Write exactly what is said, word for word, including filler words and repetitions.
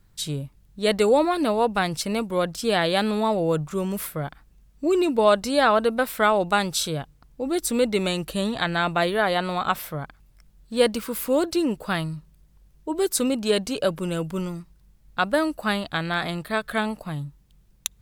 Gye. Yɛde wɔma na wɔ bankye ne brɔde a yɛanoa wɔ waduro mu fra. Wuni bɔɔde a wɔde bɛfra wɔ bankye a, wobɛtumi de mankan anaa bayerɛ a yɛanoa afra. Yɛde fufuo di nkwan. Wobɛtumi de adi abunabunu, abɛnkwan anaa nkrakra nkwan.